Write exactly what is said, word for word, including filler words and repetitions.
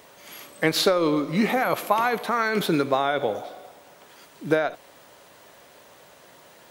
And so you have five times in the Bible that